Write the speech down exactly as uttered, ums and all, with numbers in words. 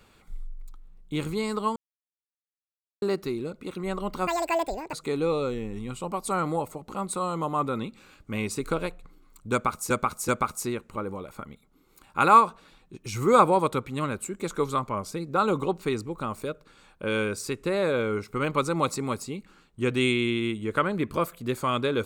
Ils reviendront l'été, là, puis ils reviendront travailler à l'école l'été, là. Parce que là, ils sont partis un mois. Il faut reprendre ça à un moment donné. Mais c'est correct de partir, de partir, de partir pour aller voir la famille. Alors, je veux avoir votre opinion là-dessus. Qu'est-ce que vous en pensez? Dans le groupe Facebook, en fait, euh, c'était, euh, je peux même pas dire moitié-moitié. Il y a des, il y a quand même des profs qui défendaient le